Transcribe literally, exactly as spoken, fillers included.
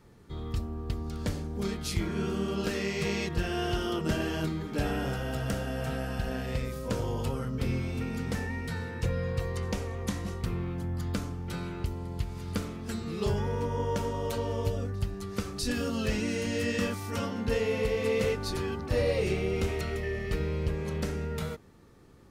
Would you lay down and die for me? And Lord, to live from day to day